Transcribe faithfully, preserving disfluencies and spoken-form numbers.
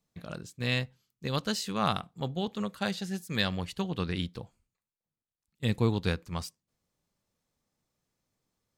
からですね。で、私は、まあ、冒頭の会社説明はもう一言でいいと。えー、こういうことをやってます。